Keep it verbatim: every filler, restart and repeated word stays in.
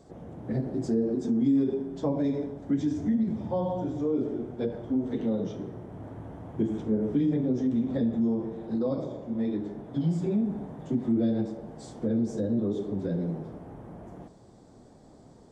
It's a, it's a real topic which is really hard to solve with that through technology. With uh, free technology we can do a lot to make it easy to prevent spam senders from sending it.